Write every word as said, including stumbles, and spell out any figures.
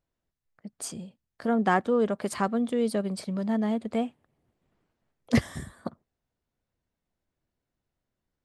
그치. 그럼 나도 이렇게 자본주의적인 질문 하나 해도 돼?